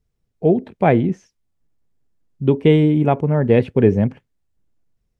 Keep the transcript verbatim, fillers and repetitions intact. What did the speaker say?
outro país do que ir lá pro Nordeste, por exemplo.